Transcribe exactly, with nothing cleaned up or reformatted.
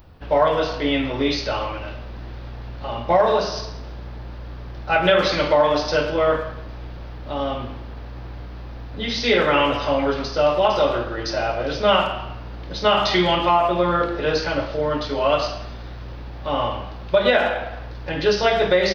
barless being the least dominant. Um, barless, I've never seen a barless tippler. Um, you see it around with homers and stuff. Lots of other breeds have it. It's not, it's not too unpopular. It is kind of foreign to us. Um, but yeah, and just like the base